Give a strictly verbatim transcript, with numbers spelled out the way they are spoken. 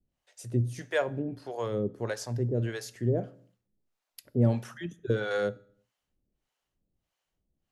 C'était super bon pour, euh, pour la santé cardiovasculaire. Et en plus, euh,